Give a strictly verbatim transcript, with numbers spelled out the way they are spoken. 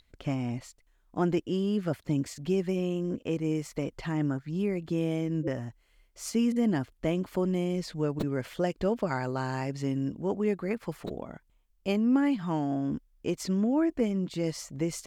podcast. On the eve of Thanksgiving, it is that time of year again, the season of thankfulness where we reflect over our lives and what we are grateful for. In my home, it's more than just this